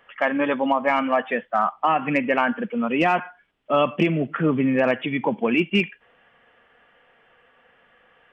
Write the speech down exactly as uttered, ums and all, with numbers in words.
pe care noi le vom avea anul acesta. A vine de la antreprenoriat, primul C vine de la civico-politic,